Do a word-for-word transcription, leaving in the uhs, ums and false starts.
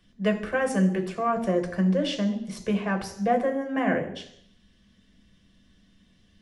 The present betrothed condition is perhaps better than marriage.